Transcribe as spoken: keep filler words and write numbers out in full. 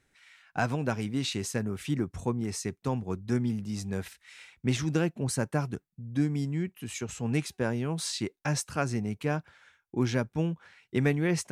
avant d'arriver chez Sanofi le premier septembre deux mille dix-neuf. Mais je voudrais qu'on s'attarde deux minutes sur son expérience chez AstraZeneca au Japon. Emmanuel, c'est